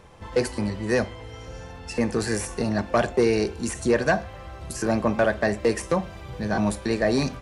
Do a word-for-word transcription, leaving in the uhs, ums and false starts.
texto en el video. ¿Sí? Entonces en la parte izquierda usted va a encontrar acá el texto, le damos clic ahí